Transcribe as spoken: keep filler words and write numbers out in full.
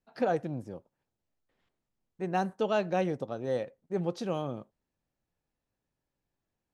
っかり開いてるんですよ。で、なんとかがゆとかで、で、もちろん、